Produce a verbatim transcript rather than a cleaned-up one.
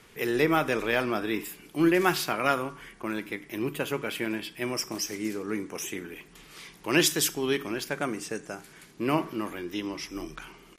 El lema del Real Madrid, un lema sagrado con el que en muchas ocasiones hemos conseguido lo imposible. Con este escudo y con esta camiseta no nos rendimos nunca.